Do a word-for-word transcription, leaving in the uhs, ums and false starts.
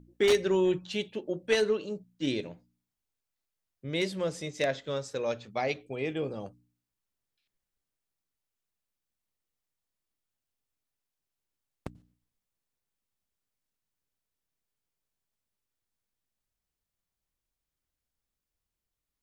Pedro, Tito, o Pedro inteiro. Mesmo assim, você acha que o Ancelotti vai com ele ou não?